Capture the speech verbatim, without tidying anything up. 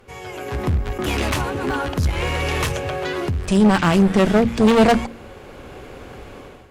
Tina ha interrotto il racconto.